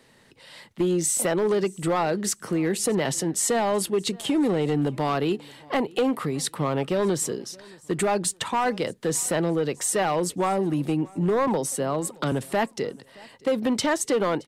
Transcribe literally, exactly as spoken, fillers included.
These senolytic drugs clear senescent cells which accumulate in the body and increase chronic illnesses. The drugs target the senolytic cells while leaving normal cells unaffected. They've been tested on